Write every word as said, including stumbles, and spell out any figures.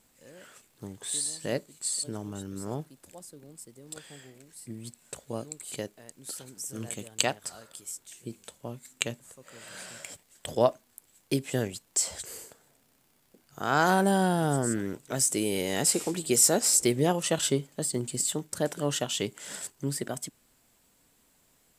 Donc sept, normalement. huit, trois, quatre. Donc quatre. huit, trois, quatre. trois. Et puis un huit. Voilà. Ah, c'était assez compliqué. Ça, c'était bien recherché. Ça, c'est une question très très recherchée. Donc c'est parti.